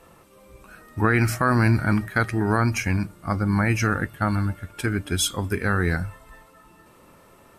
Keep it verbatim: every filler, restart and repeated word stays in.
Grain farming and cattle ranching are the major economic activities of the area.